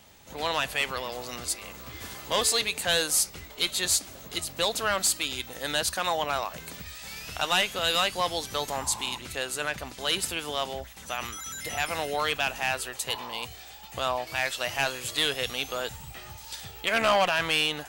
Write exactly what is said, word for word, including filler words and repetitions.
one of my favorite levels in this game. Mostly because it just it's built around speed, and that's kind of what I like. I like I like levels built on speed because then I can blaze through the level if I'm having to worry about hazards hitting me. Well, actually hazards do hit me, but you know what I mean.